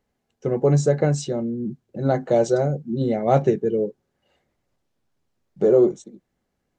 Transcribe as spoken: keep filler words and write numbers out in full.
Tú no pones esa canción en la casa ni abate, pero, pero sí.